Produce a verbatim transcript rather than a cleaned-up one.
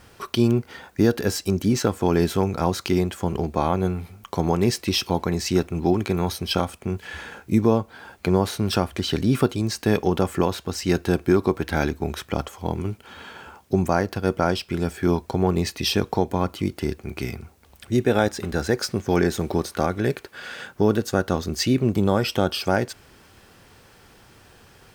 ging, wird es in dieser Vorlesung ausgehend von urbanen, kommunistisch organisierten Wohngenossenschaften über genossenschaftliche Lieferdienste oder flossbasierte Bürgerbeteiligungsplattformen um weitere Beispiele für kommunistische Kooperativitäten gehen. Wie bereits in der sechsten Vorlesung kurz dargelegt, wurde zweitausendsieben die Neustart Schweiz